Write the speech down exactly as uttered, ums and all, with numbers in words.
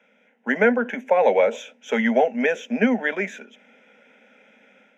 Remember to follow us so you won't miss new releases.